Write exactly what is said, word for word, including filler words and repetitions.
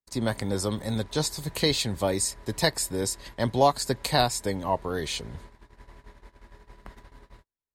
safety mechanism in the justification vice detects this and blocks the casting operation.